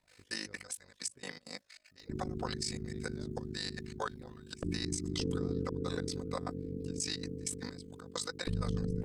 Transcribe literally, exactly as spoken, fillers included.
ειδικά στην επιστήμη, είναι πάρα πολύ σύνηθες ότι ο υπολογιστής θα σου βγάλει τα αποτελέσματα και εσύ τις τιμές που κάπως δεν ταιριάζουν στη